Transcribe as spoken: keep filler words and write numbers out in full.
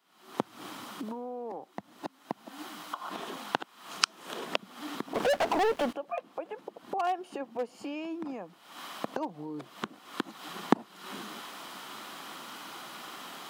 Ну. Вот это круто, давай пойдем покупаемся в бассейне. Давай.